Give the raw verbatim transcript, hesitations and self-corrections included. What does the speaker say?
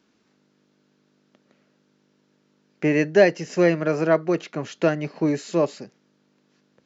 передайте своим разработчикам что они хуесосы